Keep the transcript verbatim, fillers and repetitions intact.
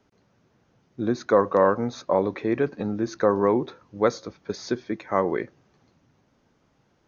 Lisgar Gardens are located in Lisgar Road, west of Pacific Highway.